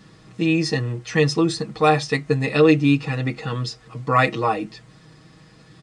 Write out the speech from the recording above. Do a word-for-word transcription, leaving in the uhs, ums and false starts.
these in translucent plastic, then the L E D kind of becomes a bright light.